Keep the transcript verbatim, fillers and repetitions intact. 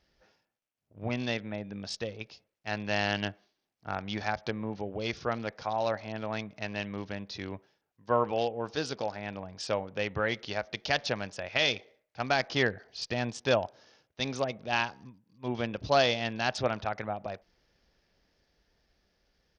when they've made the mistake, and then um, you have to move away from the collar handling and then move into verbal or physical handling. So they break, you have to catch them and say, hey, come back here, stand still. Things like that move into play, and that's what I'm talking about by